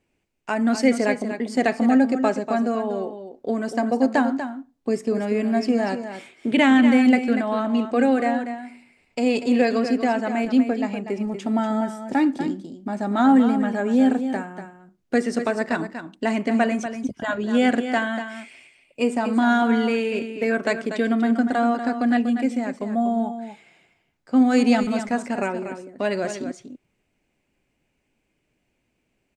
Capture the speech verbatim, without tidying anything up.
Ah, no sé, será como, será como lo que pasa cuando uno está en Bogotá, pues que uno vive en una ciudad grande en la que uno va a mil por hora, eh, y luego si te vas a Medellín, pues la gente es mucho más tranqui, más amable, más abierta. Pues eso pasa acá. La gente en Valencia es abierta, es amable. De verdad que yo no me he encontrado acá con alguien que sea como, como diríamos, cascarrabias o algo así.